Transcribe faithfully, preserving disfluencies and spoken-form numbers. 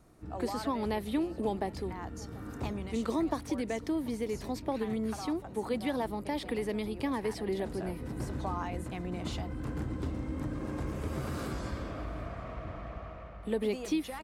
que ce soit en avion ou en bateau. Une grande partie des bateaux visaient les transports de munitions pour réduire l'avantage que les Américains avaient sur les Japonais. L'objectif,